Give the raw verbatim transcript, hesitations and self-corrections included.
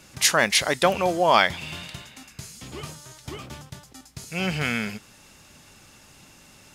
trench. I don't know why. Mm-hmm.